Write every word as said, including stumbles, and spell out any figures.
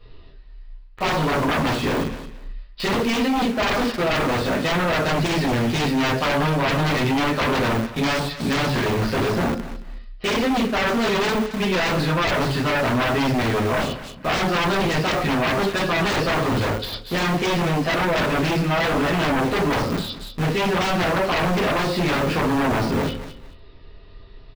Fazla zaman başlayalım. Şimdi teyzemin iddiası şu arkadaşlar. Kendi zaten teyzemin, teyzemin yani Tanrı'nın varlığını ve dünyayı kabul eden inanç, inanç söyleyeyim kısacası. Teyzemin iddiasında yoğun bir yaratıcı vardır ki zaten Mardeizm'e yolu var. Aynı zamanda bir hesap günü vardır ve sonra hesap olacaktır. Yani teyzemin temel olarak Mardeizm'in ayrılığının en nokta burasıdır. Ve teyze aynı zamanda Tanrı'nın bir amaçlı yaratmış olduğunu bahseder.